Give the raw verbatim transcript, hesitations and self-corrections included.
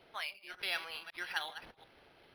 your family, your health.